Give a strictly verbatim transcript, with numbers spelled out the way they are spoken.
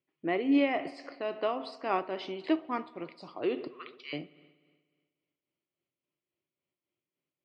Мария Склодовска одоо шинжлэх ухаанд суралцах оюутан болжээ.